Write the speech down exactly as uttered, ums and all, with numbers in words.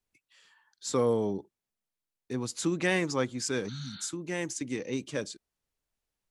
So it was two games, like you said. Two games to get eight catches.